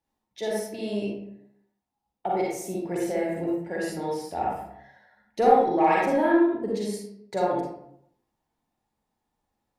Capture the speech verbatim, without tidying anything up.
Just be a bit secretive with personal stuff. Don't lie to them, but just don't